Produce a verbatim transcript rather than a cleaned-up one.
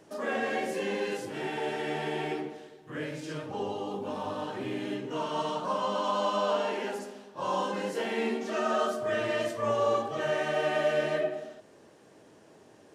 Praise his name, praise Jehovah in the highest, all his angels praise proclaim.